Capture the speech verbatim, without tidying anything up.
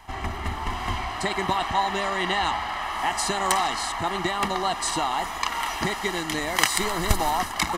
Taken by Palmieri now. At center ice. Coming down the left side. Pitkin in there to seal him off.